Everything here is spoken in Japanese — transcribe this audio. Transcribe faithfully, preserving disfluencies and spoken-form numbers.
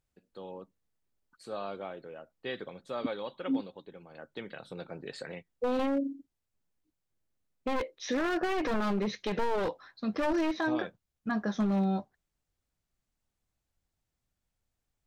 えっと、ツアーガイドやってとか、まあ、ツアーガイド終わったら今度ホテルマンやってみたいな、そんな感じでしたね。えー、で、ツアーガイドなんですけど、その京平さんが、はい。なんかその、